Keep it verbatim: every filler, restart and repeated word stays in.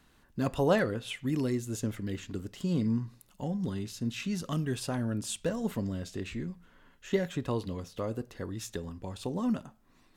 Now, Polaris relays this information to the team, only since she's under Siren's spell from last issue, she actually tells Northstar that Terry's still in Barcelona.